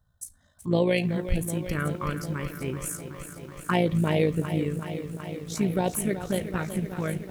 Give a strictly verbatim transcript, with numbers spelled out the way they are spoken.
lowering her pussy down onto my face. I admire the view. She rubs her clit back and forth,